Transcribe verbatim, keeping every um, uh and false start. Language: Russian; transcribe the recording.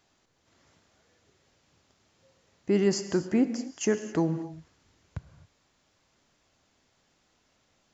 переступить черту